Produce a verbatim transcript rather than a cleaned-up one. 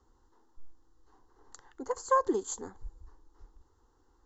да все отлично